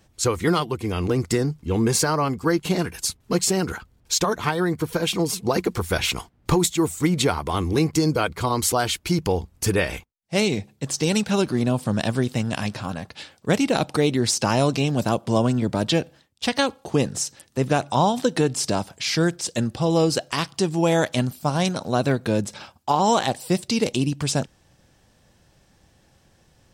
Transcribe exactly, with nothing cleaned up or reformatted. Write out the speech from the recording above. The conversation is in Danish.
So if you're not looking on LinkedIn, you'll miss out on great candidates like Sandra. Start hiring professionals like a professional. Post your free job on linkedin dot com slash people today. Hey, it's Danny Pellegrino from Everything Iconic. Ready to upgrade your style game without blowing your budget? Check out Quince. They've got all the good stuff, shirts and polos, activewear and fine leather goods, all at fifty to eighty percent.